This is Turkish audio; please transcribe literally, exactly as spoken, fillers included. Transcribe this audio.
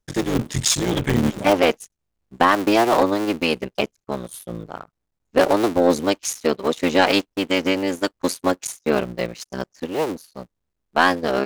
ediyorum, tiksiniyordu peynirden. Evet. Ben bir ara onun gibiydim et konusunda. Ve onu bozmak istiyordum. O çocuğa ilk yedirdiğinizde kusmak istiyorum demişti. Hatırlıyor musun? Ben de